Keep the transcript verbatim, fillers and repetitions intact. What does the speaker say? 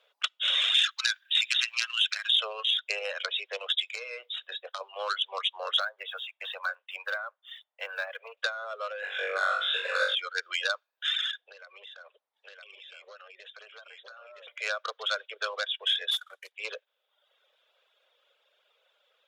Una, sí que serien uns versos que reciten uns xiquets des de fa molts, molts, molts anys, això sí que se mantindrà en l'ermita a l'hora de fer la celebració reduïda de la missa. De la missa. I, bueno, i després la resta que ha proposat l'equip de governs pues, és repetir